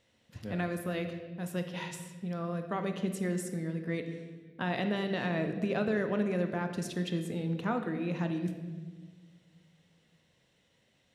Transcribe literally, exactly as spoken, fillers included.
Yeah. And I was like, I was like, yes, you know, like brought my kids here. This is gonna be really great. Uh, and then uh, the other, one of the other Baptist churches in Calgary had a youth